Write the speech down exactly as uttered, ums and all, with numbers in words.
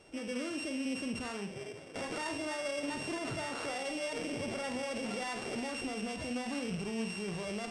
Дивимося юні сумчани. Показували на трьох електрику проводить, як можна знайти нових друзів.